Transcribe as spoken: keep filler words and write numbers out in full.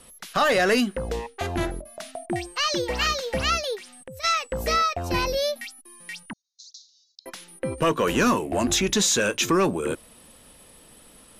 Hi, Ellie. Ellie, Ellie, Ellie. Search, search, Ellie. Pocoyo wants you to search for a word.